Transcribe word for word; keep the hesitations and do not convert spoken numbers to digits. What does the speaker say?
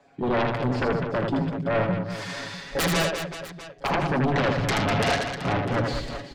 You know, and so I keep, uh, and that often you guys have got my back. Like, that's,